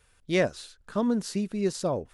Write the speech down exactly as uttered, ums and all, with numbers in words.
Yes, come and see for yourself.